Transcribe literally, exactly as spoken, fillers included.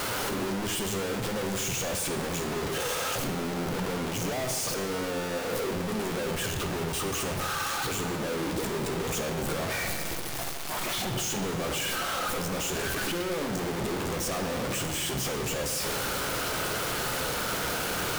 Myślę, że to najwyższy czas jednak, żeby oglądać wjazd. Nie wydaje mi się, że to było niesłuszne, żeby dalej tego, tego czarnika utrzymywać z naszych pieniędzy, bo to wracamy oczywiście cały czas